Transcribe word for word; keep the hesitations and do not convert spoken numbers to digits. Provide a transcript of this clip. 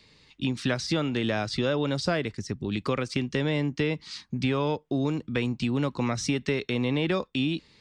inflación de la Ciudad de Buenos Aires, que se publicó recientemente, dio un veintiuno coma siete en enero y